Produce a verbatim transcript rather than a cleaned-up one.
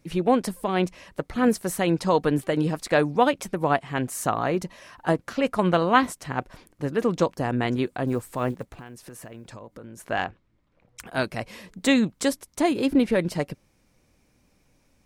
If you want to find the plans for Saint Albans, then you have to go right to the right-hand side, uh, click on the last tab, the little drop-down menu, and you'll find the plans for Saint Albans there. OK, do just take, even if you only take a